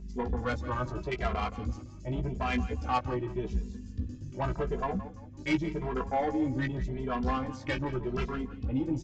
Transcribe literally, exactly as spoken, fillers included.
local restaurants or takeout options, and even find the top-rated dishes. Want to cook at home? Agent can order all the ingredients you need online, schedule the delivery, and even